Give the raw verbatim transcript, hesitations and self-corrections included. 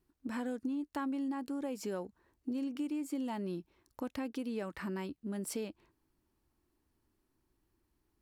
भारतनि तामिलनाडु रायजोआव नीलगिरि जिल्लानि कटागिरिआव थानाय मोनसे